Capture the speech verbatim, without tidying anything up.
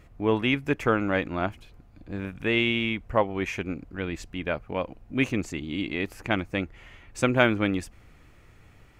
We'll leave the turn right and left. They probably shouldn't really speed up. Well, we can see. It's the kind of thing. Sometimes when you